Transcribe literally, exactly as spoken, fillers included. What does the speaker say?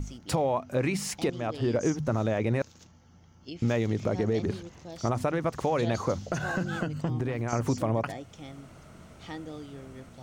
ta risken med att hyra ut den här lägenheten. Mig och mitt bagge baby. Annars hade vi varit kvar i Nässjö. Drängen hade fortfarande varit